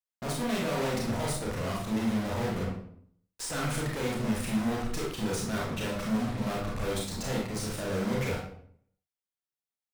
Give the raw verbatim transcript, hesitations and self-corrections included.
As we made our way to the hospital after leaving the Holborn, Stamford gave me a few more particulars about the gentleman whom I proposed to take as a fellow lodger.